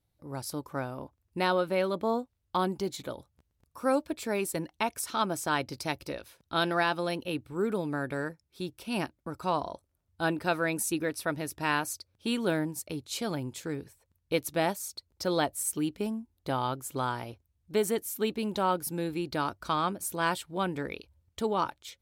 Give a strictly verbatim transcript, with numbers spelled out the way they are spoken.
Russell Crowe. Now available on digital. Crowe portrays an ex-homicide detective, unraveling a brutal murder he can't recall. Uncovering secrets from his past, he learns a chilling truth. It's best to let sleeping dogs lie. Visit sleeping dogs movie dot com slash Wondery to watch